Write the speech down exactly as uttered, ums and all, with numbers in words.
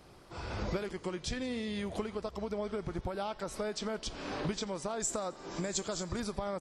velikoj količini i ukoliko tako budemo odigrali protiv Poljaka sledeći meč, bit ćemo zaista, neću kažem blizu, pa